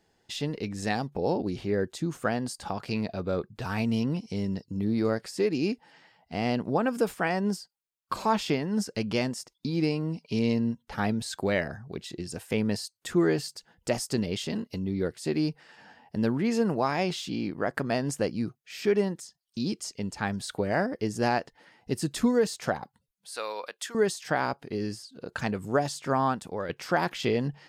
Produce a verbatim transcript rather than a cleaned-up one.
Example, we hear two friends talking about dining in New York City, and one of the friends cautions against eating in Times Square, which is a famous tourist destination in New York City. And the reason why she recommends that you shouldn't eat in Times Square is that it's a tourist trap. So a tourist trap is a kind of restaurant or attraction